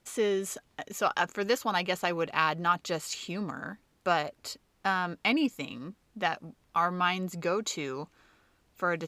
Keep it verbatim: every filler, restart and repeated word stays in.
This is, so for this one, I guess I would add not just humor, but um, anything that our minds go to for a